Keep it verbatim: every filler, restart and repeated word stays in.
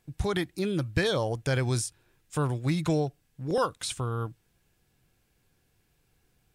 put it in the bill that it was for legal works, for